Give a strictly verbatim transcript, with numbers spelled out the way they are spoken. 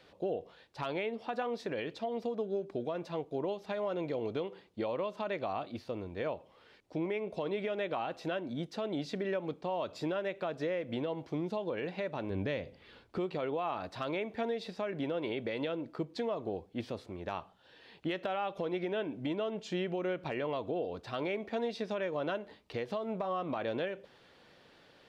장애인 화장실을 청소도구 보관 창고로 사용하는 경우 등 여러 사례가 있었는데요. 국민권익위원회가 지난 이천이십일 년부터 지난해까지의 민원 분석을 해봤는데 그 결과 장애인 편의시설 민원이 매년 급증하고 있었습니다. 이에 따라 권익위는 민원주의보를 발령하고 장애인 편의시설에 관한 개선 방안 마련을